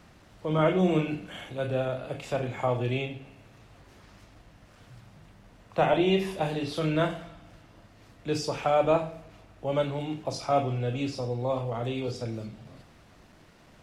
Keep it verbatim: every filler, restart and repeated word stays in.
ومعلوم لدى أكثر الحاضرين تعريف أهل السنة للصحابة ومن هم أصحاب النبي صلى الله عليه وسلم.